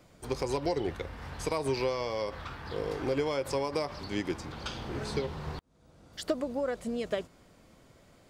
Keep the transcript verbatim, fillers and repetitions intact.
Воздухозаборника сразу же наливается вода в двигатель, и все. Чтобы город не топил.